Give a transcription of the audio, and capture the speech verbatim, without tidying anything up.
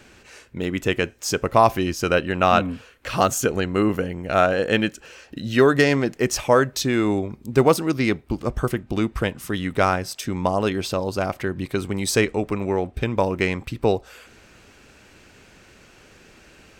maybe take a sip of coffee so that you're not mm. constantly moving. Uh, and it's your game. It, it's hard to, there wasn't really a, a perfect blueprint for you guys to model yourselves after, because when you say open world pinball game, people